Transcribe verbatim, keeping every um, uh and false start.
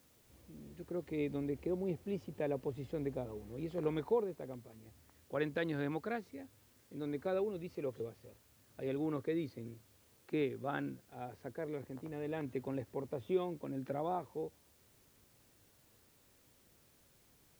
yo creo que donde quedó muy explícita la posición de cada uno. Y eso es lo mejor de esta campaña. cuarenta años de democracia, en donde cada uno dice lo que va a hacer. Hay algunos que dicen que van a sacar a la Argentina adelante con la exportación, con el trabajo,